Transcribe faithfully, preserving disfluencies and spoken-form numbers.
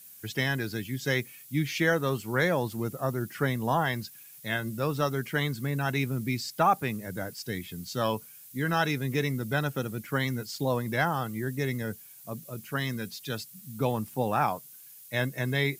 understand is, as you say, you share those rails with other train lines, and those other trains may not even be stopping at that station. So you're not even getting the benefit of a train that's slowing down. You're getting a, a, a train that's just going full out. And and they